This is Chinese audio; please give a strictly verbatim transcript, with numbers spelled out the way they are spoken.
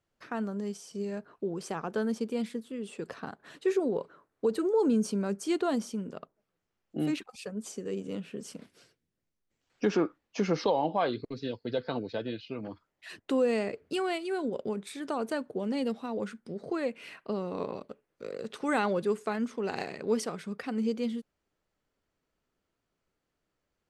看的那些武侠的那些电视剧去看，就是我我就莫名其妙阶段性的，非嗯，常神奇的一件事情。就是就是说完话以后，现在回家看武侠电视吗？对，因为因为我我知道，在国内的话，我是不会呃呃，突然我就翻出来我小时候看那些电视。